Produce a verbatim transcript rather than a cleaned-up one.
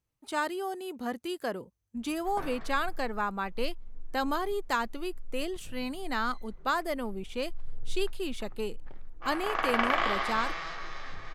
કર્મચારીઓની ભરતી કરો જેઓ વેચાણ કરવા માટે તમારી તાત્ત્વિક તેલ શ્રેણીના ઉત્પાદનો વિશે શીખી શકે અને તેનો પ્રચાર